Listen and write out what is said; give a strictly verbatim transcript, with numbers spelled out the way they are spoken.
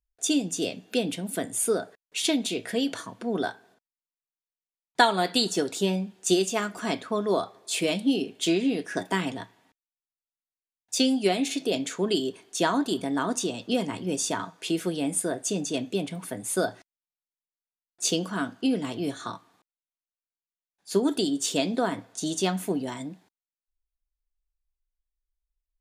渐渐变成粉色，甚至可以跑步了。到了第九天，结痂快脱落，痊愈指日可待了。经原始点处理，脚底的老茧越来越小，皮肤颜色渐渐变成粉色，情况愈来愈好。足底前段即将复原。